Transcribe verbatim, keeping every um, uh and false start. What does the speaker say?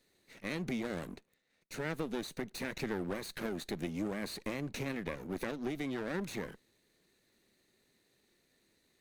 and beyond. Travel the spectacular west coast of the U S and Canada without leaving your armchair.